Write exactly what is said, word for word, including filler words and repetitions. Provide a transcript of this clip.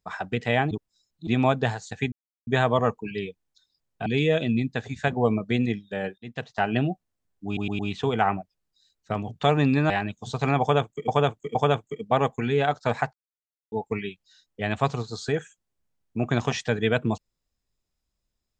وحبيتها يعني. دي مواد هستفيد بيها بره الكليه. ليا ان انت في فجوه ما بين ال- اللي انت بتتعلمه و- وسوق العمل. فمضطر ان انا يعني الكورسات اللي انا باخدها في- باخدها في- باخدها في- بره الكليه اكتر حتى جوه الكليه. يعني فتره الصيف ممكن اخش تدريبات